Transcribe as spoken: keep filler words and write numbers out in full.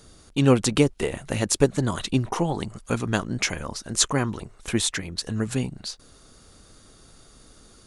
In order to get there, they had spent the night in crawling over mountain trails and scrambling through streams and ravines.